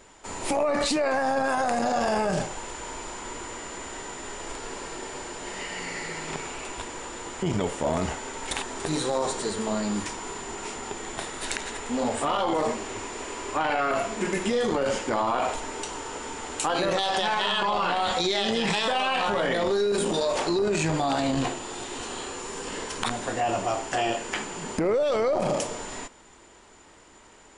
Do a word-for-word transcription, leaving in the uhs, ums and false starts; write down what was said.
Fortune! Ain't no fun. He's lost his mind. No fun. I will, uh, to begin with, Scott, I you have to have mind. You have to have mind to lose, lose your mind. I forgot about that. Duh!